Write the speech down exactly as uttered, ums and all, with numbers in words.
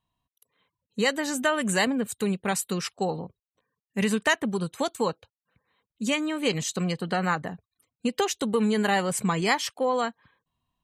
Я даже сдал экзамены в ту непростую школу. Результаты будут вот-вот. Я не уверен, что мне туда надо. Не то чтобы мне нравилась моя школа,